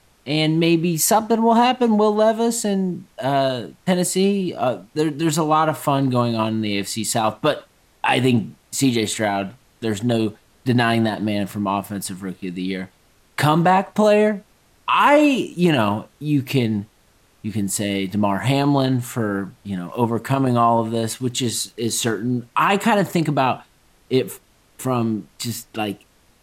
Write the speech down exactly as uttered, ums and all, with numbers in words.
and maybe something will happen. Will Levis and uh, Tennessee, uh, there, there's a lot of fun going on in the A F C South, but I think C J Stroud, there's no denying that man from Offensive Rookie of the Year. Comeback player, I, you know, you can you can say Damar Hamlin for, you know, overcoming all of this, which is, is certain. I kind of think about it from just like